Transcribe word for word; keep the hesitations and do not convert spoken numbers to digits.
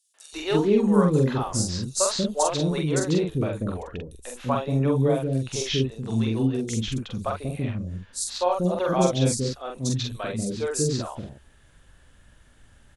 The ill humor of the Commons, thus wantonly irritated by the court, and finding no gratification in the legal impeachment of Buckingham, sought other objects on which it might exert itself.